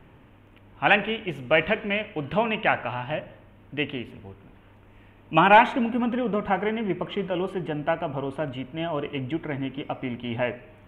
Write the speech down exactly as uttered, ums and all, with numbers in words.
हालांकि इस बैठक में उद्धव ने क्या कहा है, देखिए इस रिपोर्ट में। महाराष्ट्र के मुख्यमंत्री उद्धव ठाकरे ने विपक्षी दलों से जनता का भरोसा जीतने और एकजुट रहने की अपील की है।